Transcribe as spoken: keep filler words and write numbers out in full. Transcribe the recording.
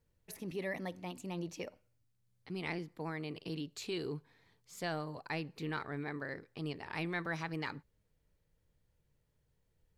computer in like nineteen ninety-two? I mean, I was born in eighty-two, so I do not remember any of that. I remember having that